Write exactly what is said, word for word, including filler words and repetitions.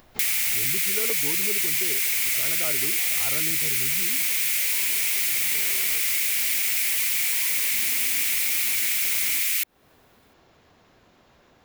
రెండు కిలోల గోధుమలు కొంటే దుకాణదారుడు అర లీటరు నెయ్యి